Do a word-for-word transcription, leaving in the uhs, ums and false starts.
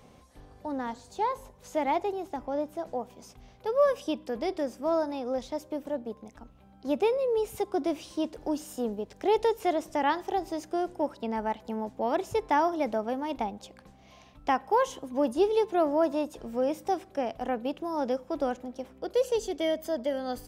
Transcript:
У наш час всередині знаходиться офіс, тому вхід туди дозволений лише співробітникам. Єдине місце, куди вхід усім відкрито, це ресторан французької кухні на верхньому поверсі та оглядовий майданчик. Також в будівлі проводять виставки робіт молодих художників. У тисяча дев'ятсот дев'яносто